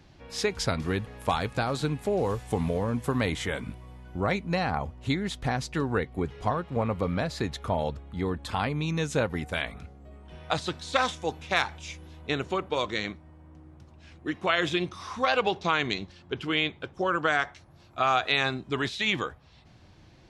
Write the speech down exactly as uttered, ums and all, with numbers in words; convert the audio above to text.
six hundred, five thousand four for more information. Right now, here's Pastor Rick with part one of a message called Your Timing is Everything. A successful catch in a football game requires incredible timing between a quarterback uh, and the receiver.